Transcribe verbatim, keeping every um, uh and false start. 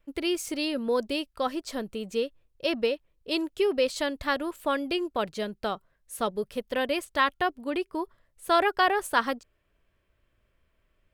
ମନ୍ତ୍ରୀ ଶ୍ରୀ ମୋଦୀ କହିଛନ୍ତି ଯେ ଏବେ ଇନକ୍ୟୁବେସନ୍ ଠାରୁ ଫଣ୍ଡିଂ ପର୍ଯ୍ୟନ୍ତ ସବୁ କ୍ଷେତ୍ରରେ ଷ୍ଟାର୍ଟଅପ୍‌ଗୁଡ଼ିକୁ ସରକାର ସାହାଯ୍ୟ